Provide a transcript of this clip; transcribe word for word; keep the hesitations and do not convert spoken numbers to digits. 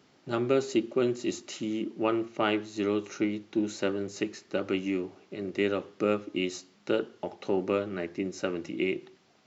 Number sequence is T one five zero three two seven six W and date of birth is third October nineteen seventy eight.